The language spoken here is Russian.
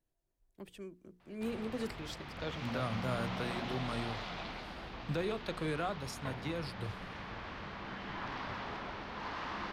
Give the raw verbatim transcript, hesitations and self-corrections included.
В общем, не, не будет лишним, скажем так. Да, да, это, я думаю, дает такую радость, надежду.